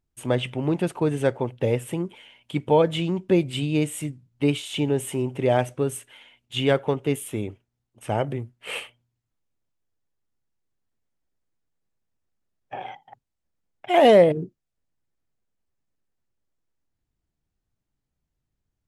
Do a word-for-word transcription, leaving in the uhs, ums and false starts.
mas, tipo, muitas coisas acontecem que pode impedir esse destino, assim, entre aspas, de acontecer, sabe? É,